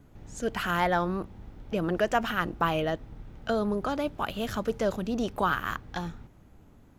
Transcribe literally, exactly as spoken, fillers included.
สุดท้ายแล้วเดี๋ยวมันก็จะผ่านไปแล้วเออมึงก็ได้ปล่อยให้เขาไปเจอคนที่ดีกว่าเออ